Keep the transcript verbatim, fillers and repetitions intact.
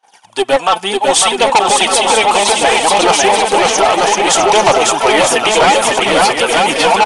De Bernardino oscilla como si si reconnaisse la sua la sua la sua tema di superiore di